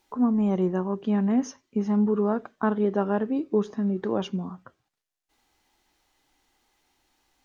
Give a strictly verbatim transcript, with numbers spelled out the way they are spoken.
Mamia-mamiari dagokionez, izenburuak argi eta garbi uzten ditu asmoak.